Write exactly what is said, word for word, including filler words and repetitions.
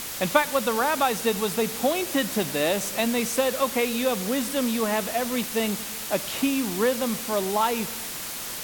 In fact, what the rabbis did was they pointed to this and they said, okay, you have wisdom, you have everything, a key rhythm for life.